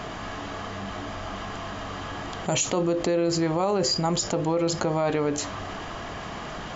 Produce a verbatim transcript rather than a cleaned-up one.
А чтобы ты развивалась нам с тобой разговаривать